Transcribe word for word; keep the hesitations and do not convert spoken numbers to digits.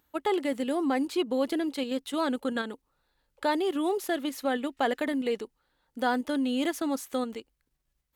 Hotel గదిలో మంచి భోజనం చెయ్యొచ్చు అనుకున్నాను, కానీ రూమ్ సర్వీస్ వాళ్ళు పలకడం లేదు, దాంతో నీరసమొస్తోంది.